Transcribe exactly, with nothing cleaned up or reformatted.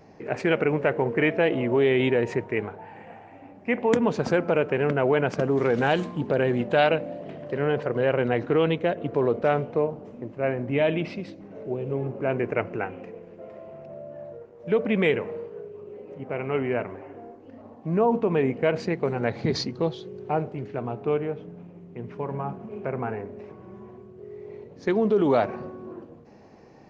Hacía una pregunta concreta y voy a ir a ese tema. ¿Qué podemos hacer para tener una buena salud renal y para evitar tener una enfermedad renal crónica y por lo tanto entrar en diálisis o en un plan de trasplante? Lo primero, y para no olvidarme, no automedicarse con analgésicos antiinflamatorios en forma permanente. Segundo lugar,